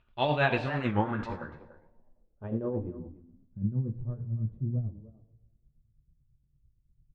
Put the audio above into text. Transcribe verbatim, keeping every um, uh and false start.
All that is only momentary. I know him. I know his heart only too well.